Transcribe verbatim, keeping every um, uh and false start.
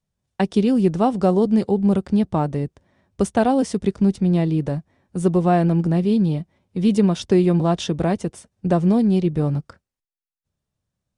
А Кирилл едва в голодный обморок не падает, постаралась упрекнуть меня Лида, забывая на мгновение, видимо, что ее младший братец давно не ребенок.